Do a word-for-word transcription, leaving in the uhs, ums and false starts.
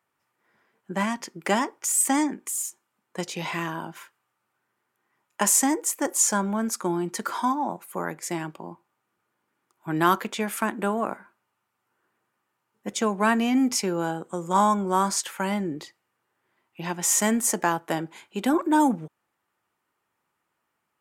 that gut sense that you have, a sense that someone's going to call, for example, or knock at your front door, that you'll run into a, a long-lost friend. You have a sense about them. You don't know